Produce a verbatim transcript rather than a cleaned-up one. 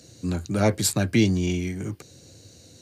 иногда песнопений